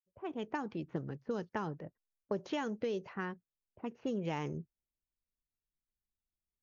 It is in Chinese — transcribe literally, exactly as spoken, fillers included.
太太到底怎么做到的？我这样对他，他竟然